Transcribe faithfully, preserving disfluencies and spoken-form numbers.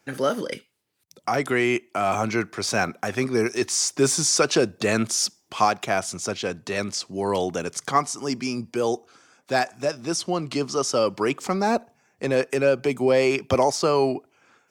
of lovely. I agree a hundred percent. I think that it's this is such a dense podcast and such a dense world that it's constantly being built that that this one gives us a break from that in a in a big way, but also